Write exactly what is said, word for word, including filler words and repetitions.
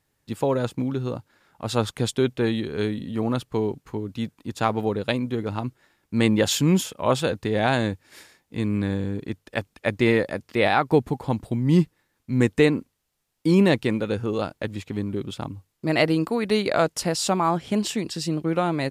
de får deres muligheder, og så kan støtte øh, Jonas på, på de etaper, hvor det er rendyrket ham. Men jeg synes også, at det er, øh, en, øh, et, at, at det, at det er at gå på kompromis med den ene agenda, der hedder, at vi skal vinde løbet sammen. Men er det en god idé at tage så meget hensyn til sine ryttere med